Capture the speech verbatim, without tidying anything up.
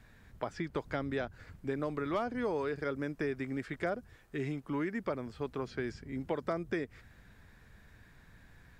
Pasitos cambia de nombre el barrio, es realmente dignificar, es incluir, y para nosotros es importante